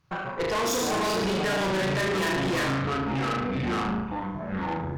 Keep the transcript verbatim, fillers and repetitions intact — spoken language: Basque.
Eta oso zabaldu nintzen horretan jantia.